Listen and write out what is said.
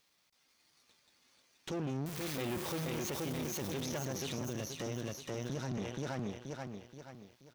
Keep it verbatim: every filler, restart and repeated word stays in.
Tolu est le premier satellite d'observation de la Terre iranienne.